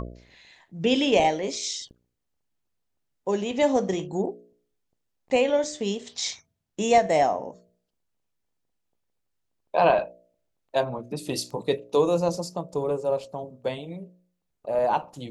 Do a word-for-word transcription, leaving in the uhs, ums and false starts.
Billie Eilish, Olivia Rodrigo, Taylor Swift e Adele. Cara, é muito difícil, porque todas essas cantoras elas estão bem é, ativas.